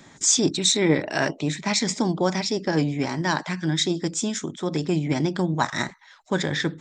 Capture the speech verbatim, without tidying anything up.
器，就是呃，比如说它是颂钵，它是一个圆的，它可能是一个金属做的一个圆的一个碗，或者是